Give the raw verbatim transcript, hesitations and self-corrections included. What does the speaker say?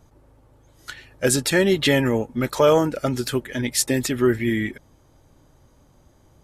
As Attorney General, McClelland undertook an extensive review